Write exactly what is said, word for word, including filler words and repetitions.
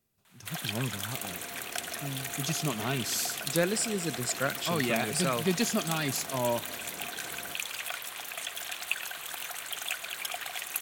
Nothing wrong with that. Mm. They're just not nice. Jealousy is a distraction. Oh yeah, from yourself. They're, they're just not nice. Or